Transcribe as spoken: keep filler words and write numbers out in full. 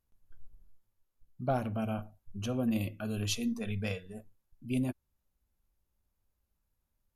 Barbara, giovane adolescente ribelle, viene